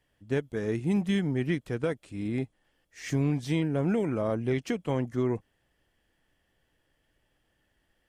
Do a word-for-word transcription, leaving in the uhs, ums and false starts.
Depe Hindi Mirik Tedaki, Shunzin Lamlula, Lechoton Jur.